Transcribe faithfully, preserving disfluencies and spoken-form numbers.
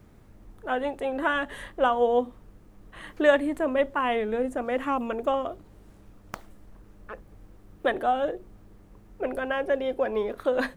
แล้วจริงๆถ้าเราเลือกที่จะไม่ไปหรือเลือกที่จะไม่ทำมันก็มันก็มันก็น่าจะดีกว่านี้คือ